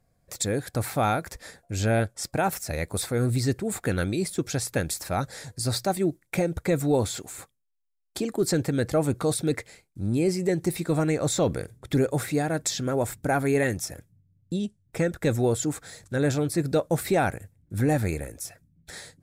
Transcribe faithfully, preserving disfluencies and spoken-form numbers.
To fakt, że sprawca jako swoją wizytówkę na miejscu przestępstwa zostawił kępkę włosów. Kilkucentymetrowy kosmyk niezidentyfikowanej osoby, który ofiara trzymała w prawej ręce i kępkę włosów należących do ofiary w lewej ręce.